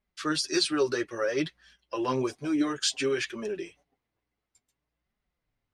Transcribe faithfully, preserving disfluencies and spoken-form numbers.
First Israel Day parade, along with New York's Jewish community.